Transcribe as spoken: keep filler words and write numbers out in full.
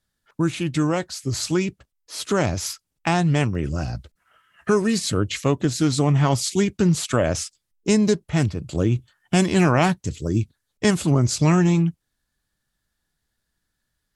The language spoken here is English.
where she directs the Sleep, Stress, and Memory Lab. Her research focuses on how sleep and stress independently and interactively influence learning,